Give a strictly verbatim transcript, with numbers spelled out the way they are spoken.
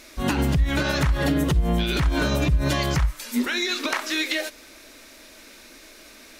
Bring us back together.